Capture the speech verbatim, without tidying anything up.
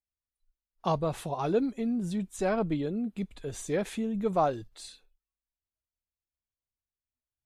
Aber vor allem in Südserbien gibt es sehr viel Gewalt.